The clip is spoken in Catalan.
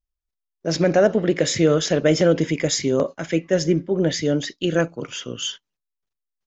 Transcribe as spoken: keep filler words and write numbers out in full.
L'esmentada publicació serveix de notificació a efectes d'impugnacions i recursos.